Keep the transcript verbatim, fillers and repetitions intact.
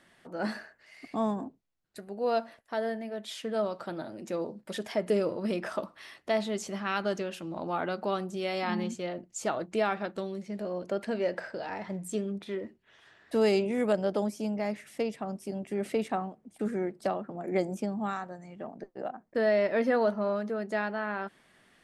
的，嗯只不过他的那个吃的我可能就不是太对我胃口，但是其他的就什么玩儿的逛街呀，那嗯。些小店儿、小东西都都特别可爱，很精致。对，日本的东西应该是非常精致，非常就是叫什么人性化的那种，对吧？对，而且我从就加拿大